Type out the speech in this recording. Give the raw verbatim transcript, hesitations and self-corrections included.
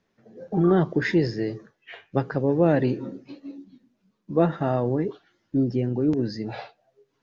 umwaka ushize bakaba bari bahawe ingengo y'ubuzima